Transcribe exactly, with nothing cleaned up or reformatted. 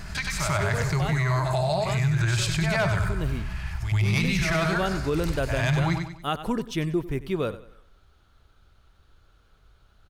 The fact that we are all in this together. We need each other, and we... आखूड चेंडू फेकीवर